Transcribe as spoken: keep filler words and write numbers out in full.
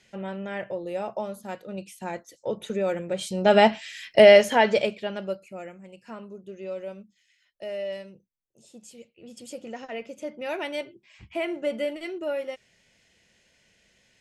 zamanlar oluyor. on saat, on iki saat oturuyorum başında ve e, sadece ekrana bakıyorum. Hani kambur duruyorum. E, hiç hiçbir şekilde hareket etmiyorum. Hani hem bedenim böyle